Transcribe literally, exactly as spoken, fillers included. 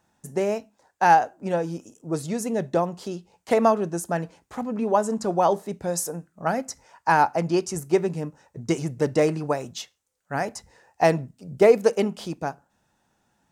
there, uh, you know, he was using a donkey, came out with this money, probably wasn't a wealthy person, right? Uh, and yet he's giving him the daily wage, right? And gave the innkeeper